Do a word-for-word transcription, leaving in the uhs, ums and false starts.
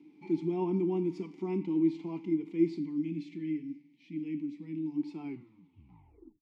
as well. I'm the one that's up front, always talking the face of our ministry, and she labors right alongside.